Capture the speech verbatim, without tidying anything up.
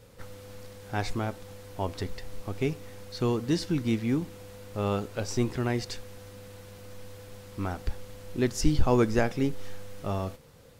HashMap object. Okay, so this will give you uh, a synchronized map. Let's see how exactly uh,